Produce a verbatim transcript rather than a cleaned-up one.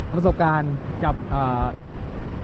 ประสบการณ์กับ